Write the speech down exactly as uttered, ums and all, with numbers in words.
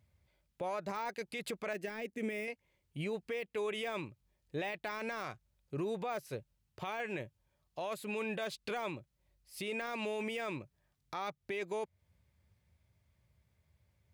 पौधाक किछु प्रजातिमे Eupatorium, lantana, रूबस, fern, Osmundastrum Cinnamomum आ पैगोपटेरिस शामिल छै।